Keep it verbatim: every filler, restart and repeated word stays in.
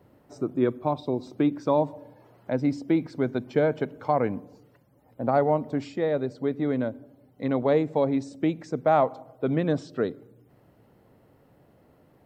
that the apostle speaks of as he speaks with the church at Corinth. And I want to share this with you in a, in a way, for he speaks about the ministry.